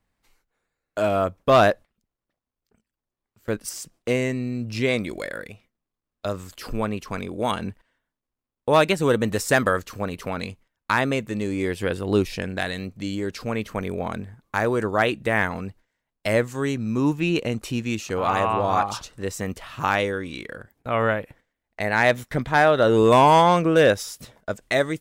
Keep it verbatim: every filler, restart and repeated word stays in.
Uh, but for this, in January of twenty twenty-one, well, I guess it would have been December of twenty twenty, I made the New Year's resolution that in the year twenty twenty-one, I would write down every movie and T V show ah. I have watched this entire year. All right. And I have compiled a long list of everything